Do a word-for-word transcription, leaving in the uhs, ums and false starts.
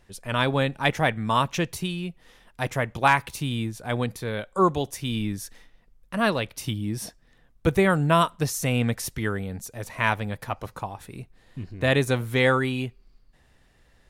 And I went, I tried matcha tea. I tried black teas. I went to herbal teas. And I like teas. But they are not the same experience as having a cup of coffee. Mm-hmm. That is a very